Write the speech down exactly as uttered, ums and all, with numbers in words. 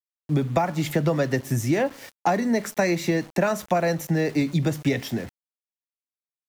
bardziej świadome decyzje, a rynek staje się transparentny i bezpieczny.